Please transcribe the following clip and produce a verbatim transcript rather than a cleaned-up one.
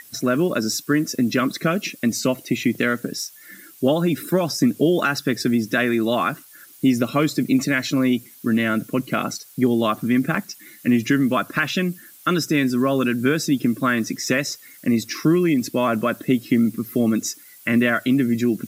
level as a sprints and jumps coach and soft tissue therapist. While he frosts in all aspects of his daily life, he's the host of internationally renowned podcast, Your Life of Impact, and is driven by passion, understands the role that adversity can play in success, and is truly inspired by peak human performance and our individual potential.